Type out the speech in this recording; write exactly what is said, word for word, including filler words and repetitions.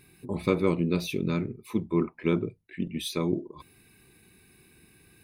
en faveur du Nacional Football Club puis du São.